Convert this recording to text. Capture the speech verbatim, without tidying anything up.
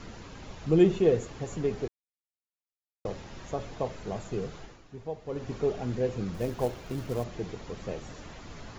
Malaysia has facilitated such talks last year before political unrest in Bangkok interrupted the process.